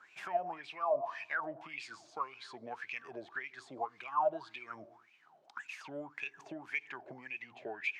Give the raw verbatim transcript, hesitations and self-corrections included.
family as well. Every piece is so significant. It is great to see what God is doing through through Victor Community Church